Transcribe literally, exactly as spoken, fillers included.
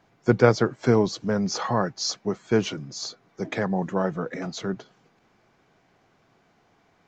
The desert fills men's hearts with visions, the camel driver answered.